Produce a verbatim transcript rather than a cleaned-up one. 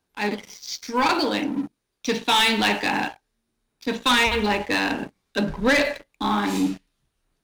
I was struggling to find like a, to find like a, a grip on